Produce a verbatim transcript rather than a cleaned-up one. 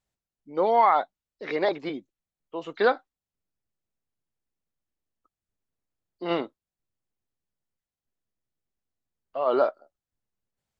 نوع غناء جديد، تقصد كده؟ امم اه لا.